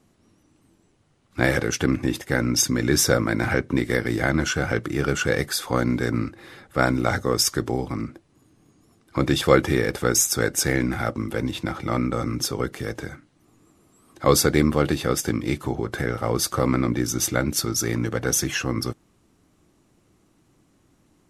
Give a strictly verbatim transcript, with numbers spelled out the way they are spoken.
Naja, das stimmt nicht ganz. Melissa, meine halb nigerianische, halb irische Ex-Freundin, war in Lagos geboren. Und ich wollte ihr etwas zu erzählen haben, wenn ich nach London zurückkehrte. Außerdem wollte ich aus dem Eco-Hotel rauskommen, um dieses Land zu sehen, über das ich schon so